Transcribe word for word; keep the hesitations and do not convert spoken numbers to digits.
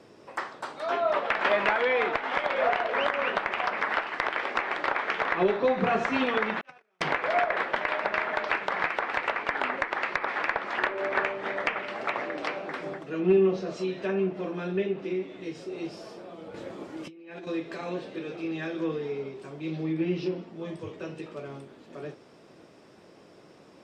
Bien, David. A Bocón Frasino en guitarra. Reunirnos así tan informalmente es, es, tiene algo de caos, pero tiene algo de también muy bello, muy importante para, para